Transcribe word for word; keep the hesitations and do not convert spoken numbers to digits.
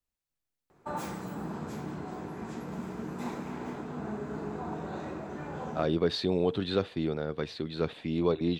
Aí vai ser um outro desafio, né? Vai ser o desafio ali